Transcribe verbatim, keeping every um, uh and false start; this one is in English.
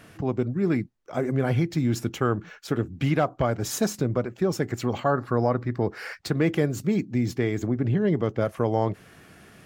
people have been really, I mean, I hate to use the term sort of beat up by the system, but it feels like it's real hard for a lot of people to make ends meet these days. And we've been hearing about that for a long time.